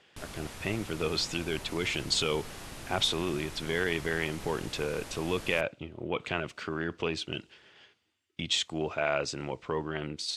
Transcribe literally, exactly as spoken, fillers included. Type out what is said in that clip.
are kind of paying for those through their tuition. So absolutely, it's very, very important to to look at, you know, what kind of career placement each school has and what programs